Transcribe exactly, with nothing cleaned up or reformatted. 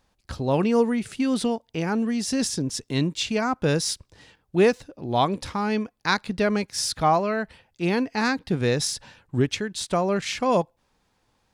colonial refusal and resistance in Chiapas, with longtime academic scholar and activist Richard Stuller Shook